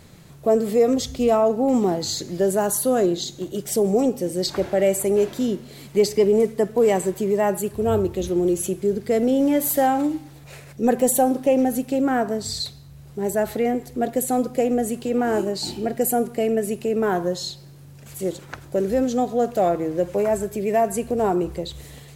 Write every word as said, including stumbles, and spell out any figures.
Quando vemos que algumas das ações, e que são muitas as que aparecem aqui, deste Gabinete de Apoio às Atividades Económicas do município de Caminha, são marcação de queimas e queimadas. Mais à frente, marcação de queimas e queimadas, marcação de queimas e queimadas. Quer dizer, quando vemos num relatório de apoio às atividades económicas